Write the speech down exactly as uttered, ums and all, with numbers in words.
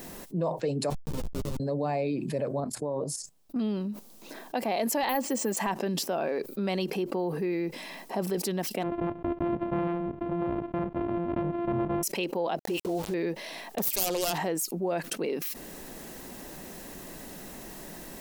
not being documented in the way that it once was. Mm. Okay, and so as this has happened, though, many people who have lived in Afghanistan, people are people who Australia has worked with.